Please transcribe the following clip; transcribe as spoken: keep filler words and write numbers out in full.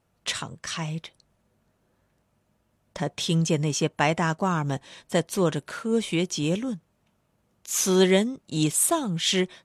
敞开着。他听见那些白大褂们在做着科学结论，此人已丧失